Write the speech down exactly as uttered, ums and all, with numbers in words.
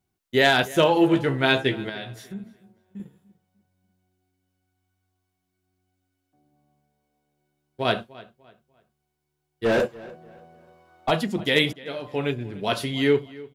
Yeah, yeah so over dramatic, man. What? Yeah. Aren't you forgetting the opponent is watching you?